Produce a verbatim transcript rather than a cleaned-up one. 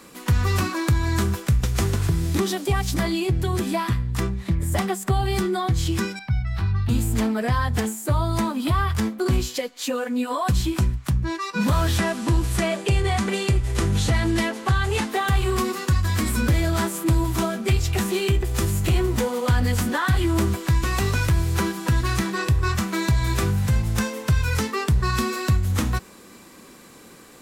Дуже вдячна літу я за казкові ночі, пісням рада солов'я блищать чорні очі. Може, був це і не брід, вже не пам'ятаю, збила сну водичка слід, з ким була, не знаю.